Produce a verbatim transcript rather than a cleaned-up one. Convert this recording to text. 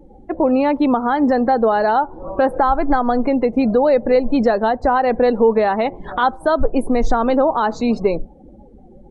पूर्णिया की महान जनता द्वारा प्रस्तावित नामांकन तिथि दो अप्रैल की जगह चार अप्रैल हो गया है। आप सब इसमें शामिल हो, आशीष दें।